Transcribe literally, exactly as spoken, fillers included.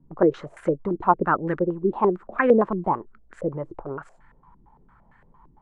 "Gracious sake, don't talk about liberty. We have quite enough of that," said Miss Pross.